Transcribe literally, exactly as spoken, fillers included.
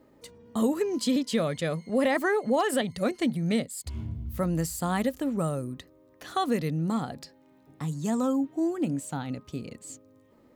O M G, Georgia, whatever it was, I don't think you missed. From the side of the road, covered in mud, a yellow warning sign appears.